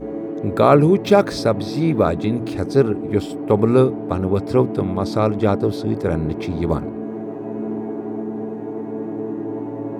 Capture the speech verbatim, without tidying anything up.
گالہو چھِ اکھ سبزی واجیٚنۍ کھیژر یۄس توٚمُلہٕ، پنہٕ ؤتھرو تہٕ مسالہٕ جاتو سۭتۍ رننہٕ چھِ یِوان۔